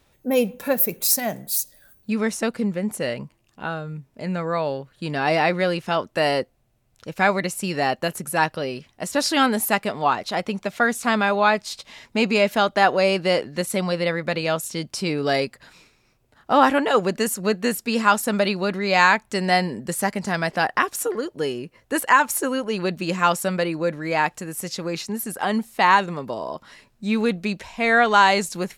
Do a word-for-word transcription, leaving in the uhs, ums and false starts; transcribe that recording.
made perfect sense. You were so convincing um, in the role. You know, I, I really felt that if I were to see that, that's exactly, especially on the second watch. I think the first time I watched, maybe I felt that way, that the same way that everybody else did too. Like, oh, I don't know, would this would this be how somebody would react? And then the second time I thought, absolutely. This absolutely would be how somebody would react to the situation. This is unfathomable. You would be paralyzed with